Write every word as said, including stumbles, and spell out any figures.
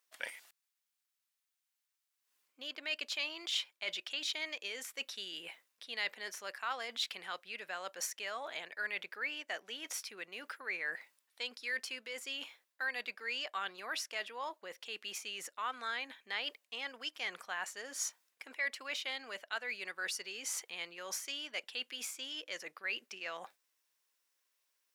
Need to make a change? Education is the key. Kenai Peninsula College can help you develop a skill and earn a degree that leads to a new career. Think you're too busy? Earn a degree on your schedule with K P C's online, night, and weekend classes. Compare tuition with other universities, and you'll see that K P C is a great deal.